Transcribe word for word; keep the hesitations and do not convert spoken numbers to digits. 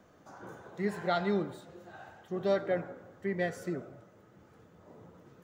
these granules through the tentry sieve.